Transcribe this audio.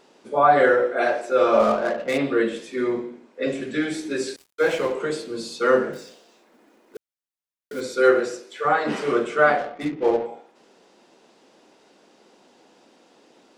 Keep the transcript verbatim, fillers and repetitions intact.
choir at, uh, at Cambridge to introduce this special Christmas service. Christmas service trying to attract people